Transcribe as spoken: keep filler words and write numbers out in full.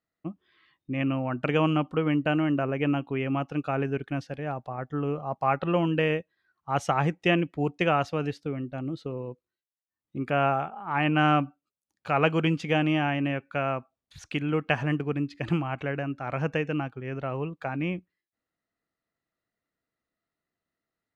నేను ఒంటరిగా ఉన్నప్పుడు వింటాను. అండ్ అలాగే నాకు ఏమాత్రం ఖాళీ దొరికినా సరే ఆ పాటలు ఆ పాటల్లో ఉండే ఆ సాహిత్యాన్ని పూర్తిగా ఆస్వాదిస్తూ వింటాను. సో, ఇంకా ఆయన కళ గురించి గానీ, ఆయన యొక్క స్కిల్లు, టాలెంట్ గురించి కానీ మాట్లాడేంత అర్హత అయితే నాకు లేదు రాహుల్. కానీ